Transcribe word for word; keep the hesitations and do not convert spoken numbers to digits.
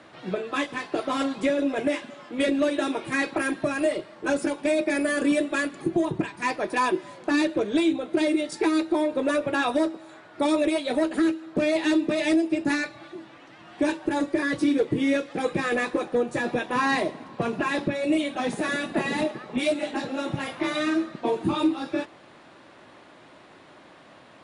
mình bay thạch tập đòn dương mình nè miền lôi đo mà khai pram pran này nào sau kê cana riêng ban buộc bạc khai quả tràn tai quần ly một tay riêng ska con cầm lang đào vót con riêngอย่า vót hát pm pe anh cái thạc cắt trâu ca chi được hiệp trâu ca na quật con chào cật tai còn tai pe ni đòi xa té riêng để đặt ngầm lại ca bầu thom ở